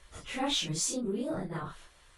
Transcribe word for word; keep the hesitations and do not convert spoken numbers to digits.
The treasures seem real enough.